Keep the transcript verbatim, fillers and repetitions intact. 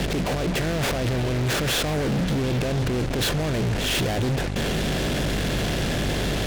It quite terrified him when he first saw what you had done to it this morning," she added.